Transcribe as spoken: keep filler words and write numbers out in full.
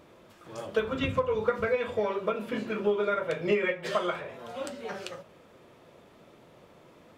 te ku ci photo kat da ngay xool ban filtre moo gën a rafet nii rek di fa laxee